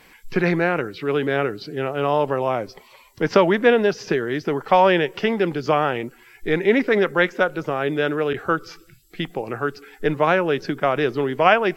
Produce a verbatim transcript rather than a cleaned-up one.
Today matters, really matters, you know, in all of our lives. And so we've been in this series that we're calling it Kingdom Design. And anything that breaks that design then really hurts people and hurts and violates who God is. When we violate